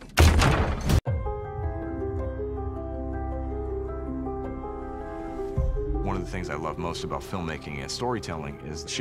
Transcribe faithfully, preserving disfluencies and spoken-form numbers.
One of the things I love most about filmmaking and storytelling is